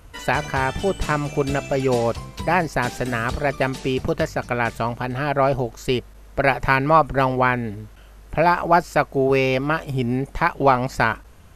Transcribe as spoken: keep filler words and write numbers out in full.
สาขาผู้ทำคุณประโยชน์ด้านศาสนาประจำปีพุทธศักราช สองพันห้าร้อยหกสิบ ประธานมอบรางวัลพระวัสสกุเวมหินทวังสะ